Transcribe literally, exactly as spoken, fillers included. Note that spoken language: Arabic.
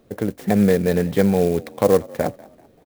شكل تنام من الجيم وتقرر تلعب.